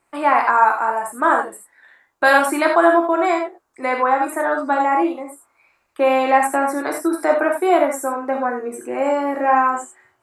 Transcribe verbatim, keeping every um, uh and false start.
a, a las madres. Pero sí le podemos poner, le voy a avisar a los bailarines que las canciones que usted prefiere son de Juan Luis Guerra,